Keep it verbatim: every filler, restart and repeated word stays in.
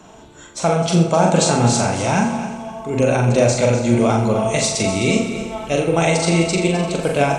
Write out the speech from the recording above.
Salam jumpa bersama saya, Bruder Andreas Garjudo Anggono S C Y dari Rumah S C Y Cipinang Cepeda,